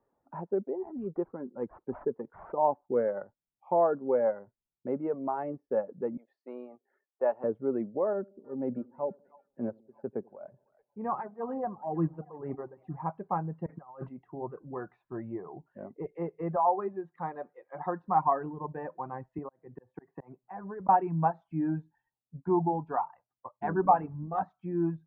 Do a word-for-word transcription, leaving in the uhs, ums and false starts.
has there been any different, like, specific software, hardware, maybe a mindset that you've seen that has really worked or maybe helped in a specific way? You know, I really am always the believer that you have to find the technology tool that works for you. Yeah. It, it, it always is kind of, it hurts my heart a little bit when I see like a district saying everybody must use Google Drive or everybody mm-hmm. must use